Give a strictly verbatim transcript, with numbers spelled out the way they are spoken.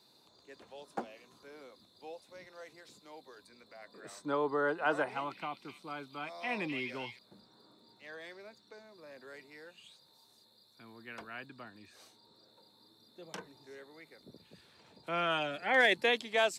Get the Volkswagen. Boom. Volkswagen right here. Snowbirds in the background. Snowbird as a helicopter flies by oh, and an eagle. God. Air ambulance. Boom. Land right here. And we'll get a ride to Barney's. The Barney's. Do it every weekend. Uh, all right. Thank you guys.